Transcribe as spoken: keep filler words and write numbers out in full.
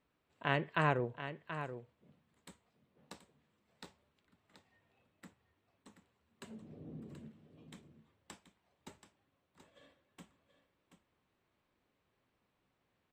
an arrow, an arrow.